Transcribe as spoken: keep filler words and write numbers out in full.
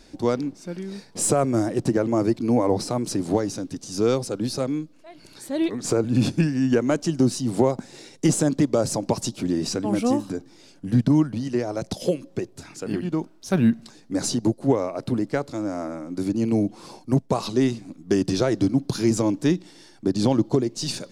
Antoine. Salut. Sam est également avec nous. Alors Sam, c'est voix et synthétiseur. Salut Sam. Salut. Salut. Il y a Mathilde aussi, voix et synthé basse en particulier. Salut. Bonjour. Mathilde. Ludo, lui, il est à la trompette. Salut oui. Ludo. Salut. Merci beaucoup à, à tous les quatre hein, de venir nous, nous parler ben, déjà et de nous présenter, ben, disons, le collectif